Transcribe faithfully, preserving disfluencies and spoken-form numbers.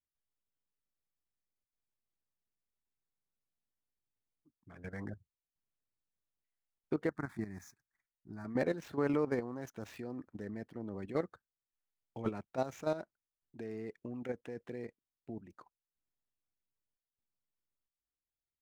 Vale, venga. ¿Tú qué prefieres? ¿Lamer el suelo de una estación de metro en Nueva York o la taza de un retrete público?